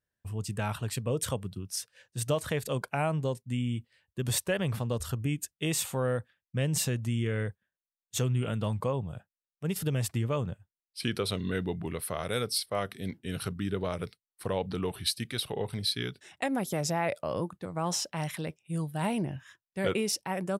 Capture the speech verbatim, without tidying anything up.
bijvoorbeeld je dagelijkse boodschappen doet. Dus dat geeft ook aan dat die, de bestemming van dat gebied is voor mensen die er zo nu en dan komen. Maar niet voor de mensen die er wonen. Zie het als een meubelboulevard. Hè? Dat is vaak in, in gebieden waar het vooral op de logistiek is georganiseerd. En wat jij zei ook, er was eigenlijk heel weinig. Er het, is, dat,